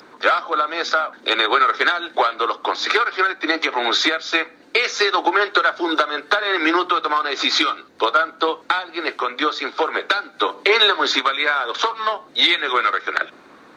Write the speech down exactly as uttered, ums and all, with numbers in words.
Debajo de la mesa, en el gobierno regional, cuando los consejeros regionales tenían que pronunciarse, ese documento era fundamental en el minuto de tomar una decisión. Por lo tanto, alguien escondió ese informe tanto en la Municipalidad de Osorno y en el gobierno regional.